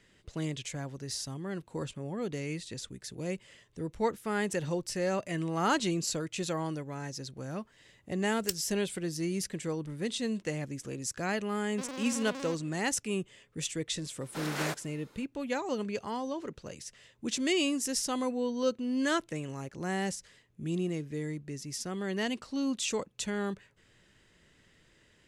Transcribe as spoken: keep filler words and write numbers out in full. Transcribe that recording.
plan to travel this summer. And, of course, Memorial Day is just weeks away. The report finds that hotel and lodging searches are on the rise as well. And now that the Centers for Disease Control and Prevention, they have these latest guidelines, easing up those masking restrictions for fully vaccinated people, y'all are going to be all over the place, which means this summer will look nothing like last, meaning a very busy summer. And that includes short-term